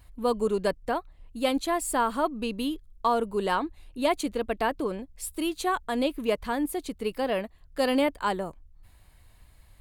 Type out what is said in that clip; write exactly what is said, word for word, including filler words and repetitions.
व गुरुदत्त यांच्या साहब बीबी और गुलाम या चित्रपटातून स्त्रीच्या अनेक व्यथांचं चित्रीकरण करण्यात आलं.